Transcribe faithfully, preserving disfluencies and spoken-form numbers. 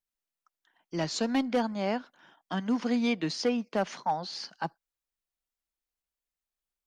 La semaine dernière, un ouvrier de Ceuta France a